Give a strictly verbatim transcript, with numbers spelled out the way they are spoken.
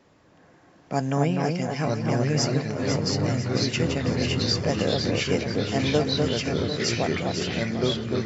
But knowing I can help younger Singaporeans and future generations better appreciate and love nature is what drives me.